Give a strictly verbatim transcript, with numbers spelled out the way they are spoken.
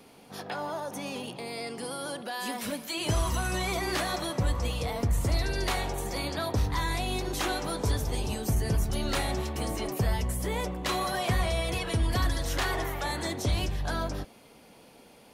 All day and goodbye. You put the over in love, put the X in next. Ain't no I in trouble, just the you since we met. Cause you're toxic, boy, I ain't even gotta try to find the G. Oh.